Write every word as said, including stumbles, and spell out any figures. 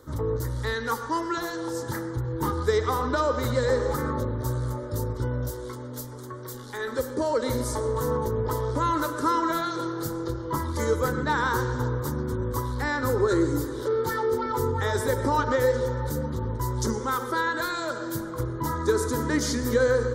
And the homeless, they all know me, yeah. And the police on the corner give a nine and a wave as they point me to my final destination, yeah.